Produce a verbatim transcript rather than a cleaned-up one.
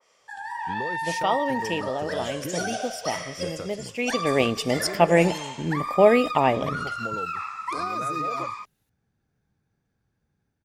The following table outlines the legal status and administrative arrangements covering Macquarie Island.